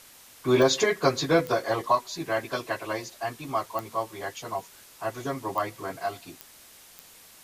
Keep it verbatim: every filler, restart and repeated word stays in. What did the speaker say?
To illustrate, consider the alkoxy radical-catalyzed anti-Markovnikov reaction of hydrogen bromide to an alkene.